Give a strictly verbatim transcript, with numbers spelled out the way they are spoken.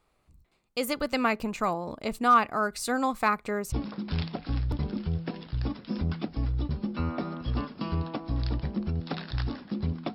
Is it within my control? If not, are external factors